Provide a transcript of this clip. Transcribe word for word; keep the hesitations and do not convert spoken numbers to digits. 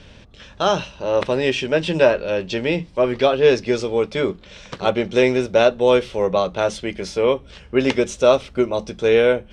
Ah, uh, funny you should mention that, uh, Jimmy. What we got here is Gears of War two. I've been playing this bad boy for about the past week or so. Really good stuff, good multiplayer.